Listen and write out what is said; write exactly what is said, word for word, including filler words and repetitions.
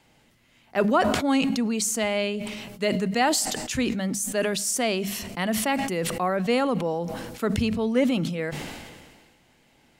At what point do we say that the best treatments that are safe and effective are available for people living here?